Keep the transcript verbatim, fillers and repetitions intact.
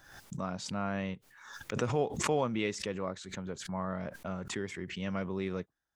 last night. But the whole full N B A schedule actually comes out tomorrow at uh, two or three p.m. I believe. Like